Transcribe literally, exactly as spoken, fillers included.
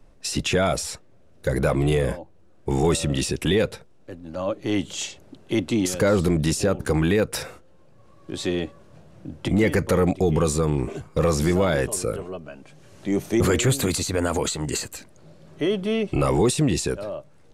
Сейчас, когда мне восемьдесят лет, с каждым десятком лет некоторым образом развивается. Вы чувствуете себя на восемьдесят? На восемьдесят?